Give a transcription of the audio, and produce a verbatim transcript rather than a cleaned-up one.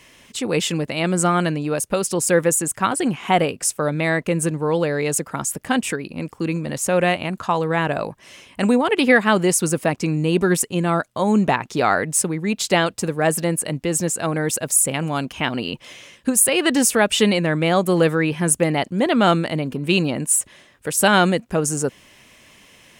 The situation with Amazon and the U S Postal Service is causing headaches for Americans in rural areas across the country, including Minnesota and Colorado. And we wanted to hear how this was affecting neighbors in our own backyard, so we reached out to the residents and business owners of San Juan County, who say the disruption in their mail delivery has been at minimum an inconvenience. For some, it poses a